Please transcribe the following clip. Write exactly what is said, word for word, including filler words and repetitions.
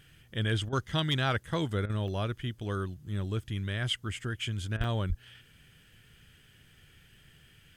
And as we're coming out of COVID, I know a lot of people are, you know, lifting mask restrictions now, and